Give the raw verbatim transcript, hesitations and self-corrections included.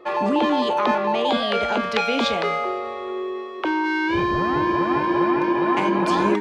We are made of division.